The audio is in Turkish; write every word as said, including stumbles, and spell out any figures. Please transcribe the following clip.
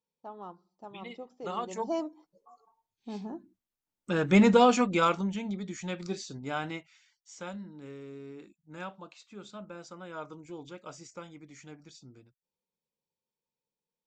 Tamam, tamam. Beni Çok daha sevindim. çok Hem hı hı. e, beni daha çok yardımcın gibi düşünebilirsin. Yani sen e, ne yapmak istiyorsan ben sana yardımcı olacak asistan gibi düşünebilirsin beni.